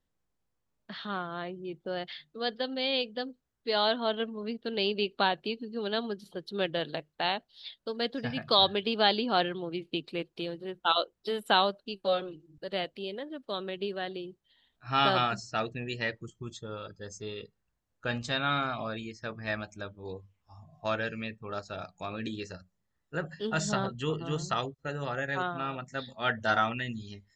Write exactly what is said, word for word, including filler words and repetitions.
हाँ ये तो है। मतलब मैं एकदम प्योर हॉरर मूवी तो नहीं देख पाती हूँ, क्योंकि वो ना मुझे सच में डर लगता है। तो मैं थोड़ी सी अच्छा। कॉमेडी वाली हॉरर मूवीज देख लेती हूँ, जैसे साउथ जैसे साउथ की कॉम रहती है ना, जो कॉमेडी वाली हाँ हाँ, सब। साउथ में भी है कुछ कुछ, अ, जैसे कंचना और ये सब है, मतलब वो हॉरर में थोड़ा सा कॉमेडी के साथ, मतलब अ, सा- हाँ जो जो हाँ साउथ का जो हॉरर है उतना हाँ मतलब और डरावना नहीं है।